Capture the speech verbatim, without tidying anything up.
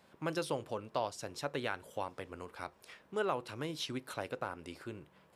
มันจะส่งผลต่อสัญชาตญาณความเป็นมนุษย์ครับเมื่อเราทำให้ชีวิตใครก็ตามดีขึ้น